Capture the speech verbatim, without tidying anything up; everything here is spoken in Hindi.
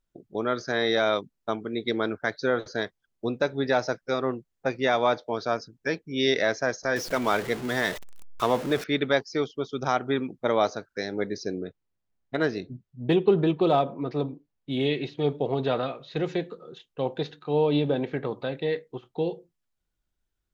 ओनर्स हैं या कंपनी के मैन्युफैक्चरर्स हैं, उन तक भी जा सकते हैं और उन तक ये आवाज पहुंचा सकते हैं कि ये ऐसा ऐसा इसका मार्केट में है। हम अपने फीडबैक से उसमें सुधार भी करवा सकते हैं मेडिसिन में, है ना जी। बिल्कुल बिल्कुल, आप मतलब ये इसमें पहुंच ज्यादा, सिर्फ एक स्टॉकिस्ट को ये बेनिफिट होता है कि उसको